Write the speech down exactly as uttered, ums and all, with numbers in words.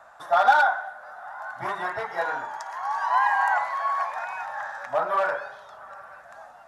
ಸ್ಥಾನ ಬಿಜೆಪಿ ಗೆಲ್ಲಲಿ. ಬಂಧುಗಳೇ,